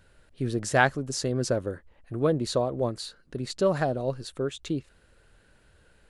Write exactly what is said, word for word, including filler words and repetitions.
He was exactly the same as ever, and Wendy saw at once that he still had all his first teeth.